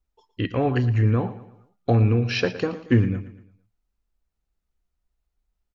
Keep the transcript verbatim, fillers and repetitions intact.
et Henri Dunant en ont chacun une.